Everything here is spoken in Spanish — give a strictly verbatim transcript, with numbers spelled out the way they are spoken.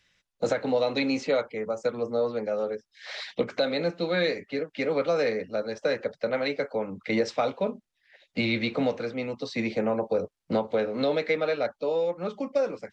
O sea, como dando inicio a que va a ser los nuevos Vengadores. Porque también estuve, quiero, quiero ver la de la de esta de Capitán América con que ya es Falcon. Y vi como tres minutos y dije, no, no puedo, no puedo. No me cae mal el actor, no es culpa de los